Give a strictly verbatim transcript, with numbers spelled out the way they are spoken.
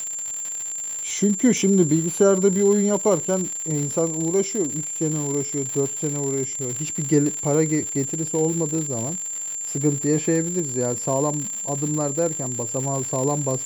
Çünkü şimdi bilgisayarda bir oyun yaparken insan uğraşıyor. üç sene uğraşıyor, dört sene uğraşıyor. Hiçbir gel- para ge- getirisi olmadığı zaman sıkıntı yaşayabiliriz. Yani sağlam adımlar derken basamağı sağlam bas